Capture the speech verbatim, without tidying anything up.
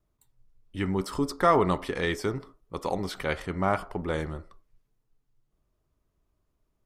Je moet goed kauwen op je eten, want anders krijg je maagproblemen.